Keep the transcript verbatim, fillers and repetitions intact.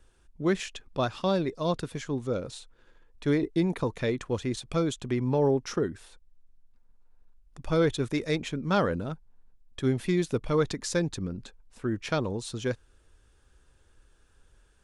wished by highly artificial verse to inculcate what he supposed to be moral truth. The poet of the Ancient Mariner, to infuse the poetic sentiment through channels suggest